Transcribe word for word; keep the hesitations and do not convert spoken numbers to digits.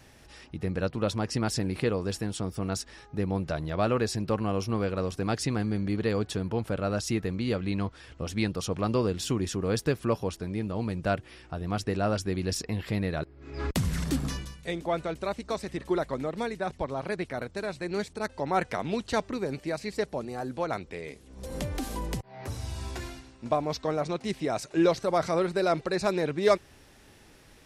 y temperaturas máximas en ligero descenso en zonas de montaña. Valores en torno a los nueve grados de máxima en Bembibre, ocho en Ponferrada, siete en Villablino. Los vientos soplando del sur y suroeste, flojos tendiendo a aumentar, además de heladas débiles en general. En cuanto al tráfico, se circula con normalidad por la red de carreteras de nuestra comarca. Mucha prudencia si se pone al volante. Vamos con las noticias. Los trabajadores de la empresa Nervión